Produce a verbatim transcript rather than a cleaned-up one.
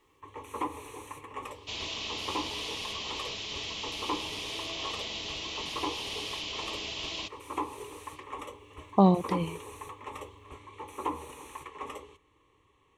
어 네.